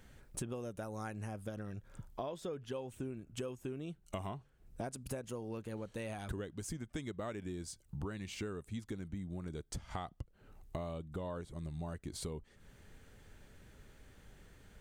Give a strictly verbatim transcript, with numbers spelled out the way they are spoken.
to build up that line and have veteran. Also, Joe Thuney. Joe Thuney. Uh huh. That's a potential look at what they have. Correct. But see, the thing about it is, Brandon Sheriff, he's going to be one of the top uh, guards on the market. So